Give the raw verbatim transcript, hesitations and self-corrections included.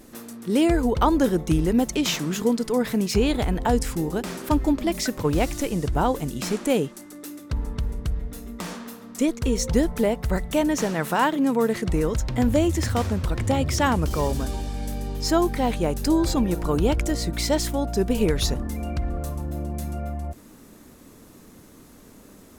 Leer hoe anderen dealen met issues rond het organiseren en uitvoeren van complexe projecten in de bouw en I C T. Dit is dé plek waar kennis en ervaringen worden gedeeld en wetenschap en praktijk samenkomen. Zo krijg jij tools om je projecten succesvol te beheersen.